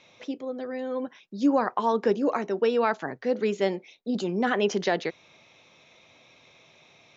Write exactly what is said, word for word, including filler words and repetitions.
people in the room. You are all good. You are the way you are for a good reason. You do not need to judge yourself.